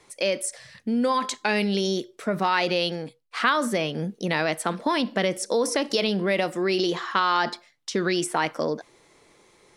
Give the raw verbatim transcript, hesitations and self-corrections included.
It's not only providing housing, you know, at some point, but it's also getting rid of really hard to recycle.